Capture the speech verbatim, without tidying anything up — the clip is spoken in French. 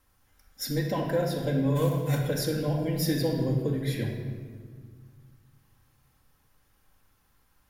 Smetanka serait mort après seulement une saison de reproduction.